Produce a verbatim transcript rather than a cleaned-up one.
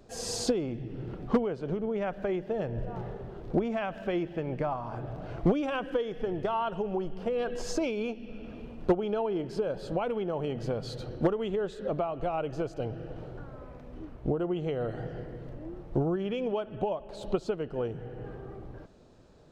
Let's see. Who is it? Who do we have faith in? We have faith in God. We have faith in God whom we can't see, but we know He exists. Why do we know He exists? What do we hear about God existing? What do we hear? Reading what book specifically?